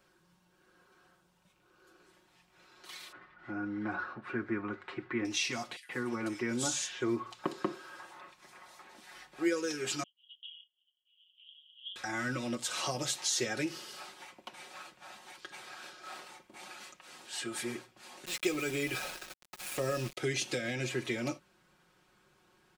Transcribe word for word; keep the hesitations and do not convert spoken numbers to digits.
and uh, hopefully I'll be able to keep you in shot here while I'm doing this. So really there's not iron on its hottest setting, so if you just give it a good firm push down as you're doing it,